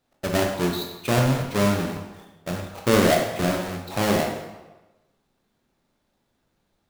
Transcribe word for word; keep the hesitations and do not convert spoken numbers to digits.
and actors John Drone and Horak John Tyler.